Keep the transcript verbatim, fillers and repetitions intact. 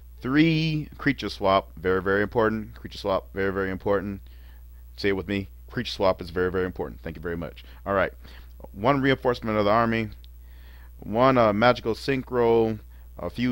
Three, creature swap, very, very important. Creature swap, very, very important. Say it with me. Creature swap is very, very important. Thank you very much. All right. One reinforcement of the army. One uh, magical synchro. A few